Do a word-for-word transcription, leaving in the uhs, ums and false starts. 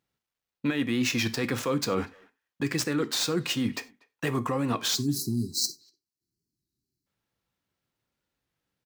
Maybe she should take a photo, because they looked so cute. They were growing up so fast.